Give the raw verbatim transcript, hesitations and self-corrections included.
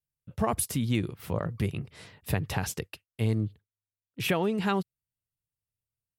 props to you for being fantastic in showing how